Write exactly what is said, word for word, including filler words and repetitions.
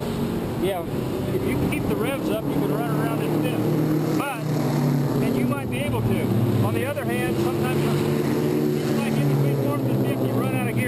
Yeah, if you keep the revs up, you can run around in this. But, and you might be able to. On the other hand, sometimes it's like in between forms and if you run out of gear.